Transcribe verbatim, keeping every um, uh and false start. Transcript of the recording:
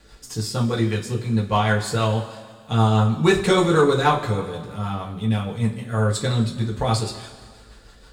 to somebody that's looking to buy or sell um, with COVID or without COVID, um, you know, in, or it's going to do the process.